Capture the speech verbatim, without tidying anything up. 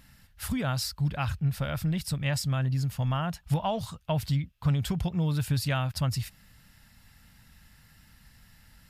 Frühjahrsgutachten veröffentlicht, zum ersten Mal in diesem Format, wo auch auf die Konjunkturprognose fürs Jahr zwanzig